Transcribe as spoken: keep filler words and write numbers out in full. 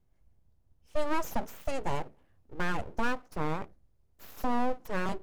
He was succeeded by Doctor Sir Guy